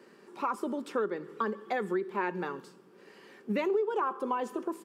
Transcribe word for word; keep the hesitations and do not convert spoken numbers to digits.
possible turbine on every pad mount. Then we would optimize the performance